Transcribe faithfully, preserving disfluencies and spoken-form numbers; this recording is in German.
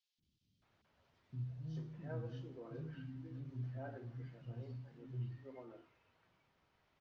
Im Persischen Golf spielt die Perlenfischerei eine wichtige Rolle.